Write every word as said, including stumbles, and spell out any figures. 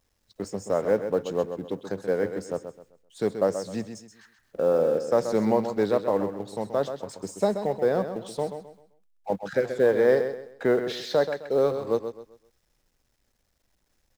que ça s'arrête, bah, tu vas plutôt préférer que ça se passe vite. Euh, ça se montre déjà par le pourcentage, parce que cinquante et un pour cent ont préféré que chaque heure